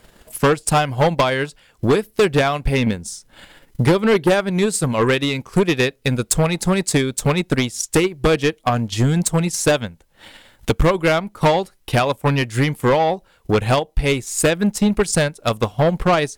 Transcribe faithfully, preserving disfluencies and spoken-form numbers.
first-time homebuyers with their down payments. Governor Gavin Newsom already included it in the twenty twenty-two twenty-three state budget on June twenty-seventh. The program, called California Dream for All, would help pay seventeen percent of the home price